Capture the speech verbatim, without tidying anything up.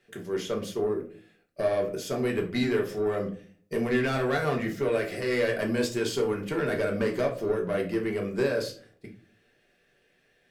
for some sort of somebody to be there for them. And when you're not around, you feel like, hey, I, I missed this, so in turn, I got to make up for it by giving them this.